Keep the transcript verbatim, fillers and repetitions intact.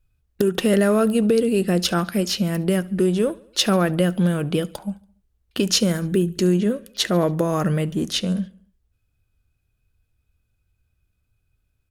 Lutelawa gibedo ki kacokko i ceng adek ducu cawa adek me odiko ki ceng abic ducu cawa aboro me dyeceng.